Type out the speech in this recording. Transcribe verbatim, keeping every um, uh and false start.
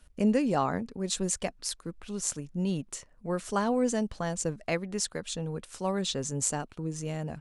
In the yard, which was kept scrupulously neat, were flowers and plants of every description which flourishes in South Louisiana.